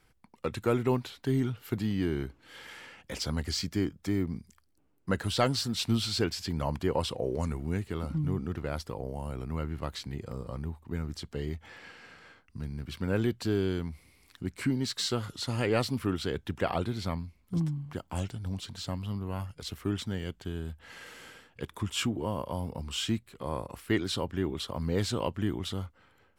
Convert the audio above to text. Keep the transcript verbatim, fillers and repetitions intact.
Og det gør lidt ondt, det hele, fordi øh, altså man kan sige, det, det, man kan jo sagtens snyde sig selv til at tænke, nå, men det er også over nu, ikke? Eller mm. nu, nu er det værste over, eller nu er vi vaccineret, og nu vender vi tilbage. Men hvis man er lidt, øh, lidt kynisk, så, så har jeg sådan en følelse af, at det bliver aldrig det samme. Altså, mm. det bliver aldrig nogensinde det samme, som det var. Altså følelsen af, at, øh, at kultur og, og musik og, og fællesoplevelser og masseoplevelser